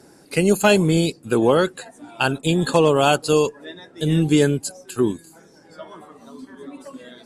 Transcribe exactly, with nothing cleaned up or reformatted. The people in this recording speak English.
Can you find me the work, An Incolorado Ambient Truth?